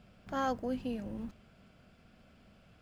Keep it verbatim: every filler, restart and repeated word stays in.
ป้ากูหิว